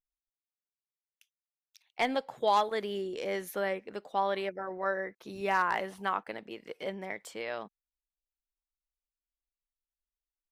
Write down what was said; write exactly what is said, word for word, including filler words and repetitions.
And the quality is like the quality of our work, yeah, is not going to be th- in there too.